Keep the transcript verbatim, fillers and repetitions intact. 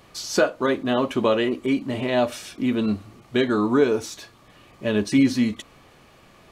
set right now to about eight, eight and a half, even bigger wrist, and it's easy to